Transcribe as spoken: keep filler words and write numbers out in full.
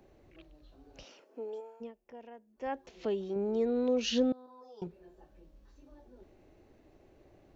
Меня города твои не нужны.